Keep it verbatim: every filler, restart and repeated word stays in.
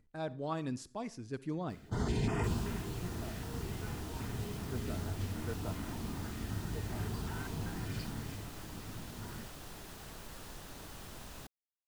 Add wine and spices if you like.